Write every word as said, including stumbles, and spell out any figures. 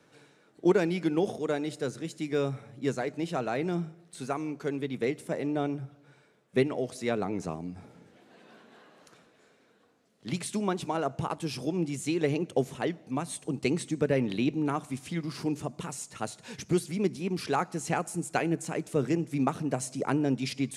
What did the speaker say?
Oder nie genug oder nicht das Richtige. Ihr seid nicht alleine. Zusammen können wir die Welt verändern, wenn auch sehr langsam. Liegst du manchmal apathisch rum, die Seele hängt auf Halbmast und denkst über dein Leben nach, wie viel du schon verpasst hast. Spürst, wie mit jedem Schlag des Herzens deine Zeit verrinnt. Wie machen das die anderen, die stets